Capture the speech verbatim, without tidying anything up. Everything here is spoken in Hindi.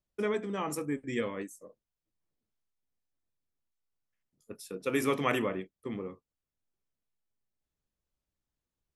भाई तुमने आंसर दे दिया भाई साहब। अच्छा चलो, इस बार तुम्हारी बारी, तुम बोलो।